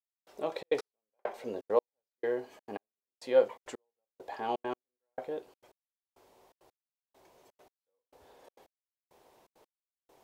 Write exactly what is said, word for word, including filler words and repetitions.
Okay, so I'm back from the drill here, and see I've drilled the panel mounting bracket.